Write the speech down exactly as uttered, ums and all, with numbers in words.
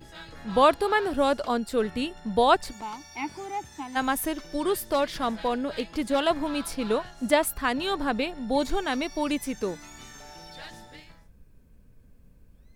বর্তমান হ্রদ অঞ্চলটি বচ বা অ্যাকোরাস থালামাসের পুরু স্তর সম্পন্ন একটি জলাভূমি ছিল, যা স্থানীয়ভাবে বোঝো নামে পরিচিত।